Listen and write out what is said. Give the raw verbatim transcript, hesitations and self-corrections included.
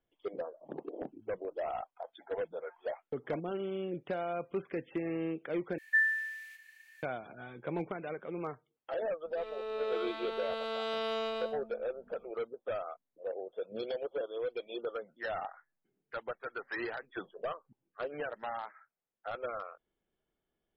cikin nan saboda a ci gaba da rabiya. Kaman ta fuskacin ƙauyukan kaman kuna da alƙaluma? A yanzu da mu da zai iya gaya maka saboda ɗan ka lura bisa rahotanni na mutane wanda ni da zan iya tabbatar da sai hancinsu ba hanyar ma ana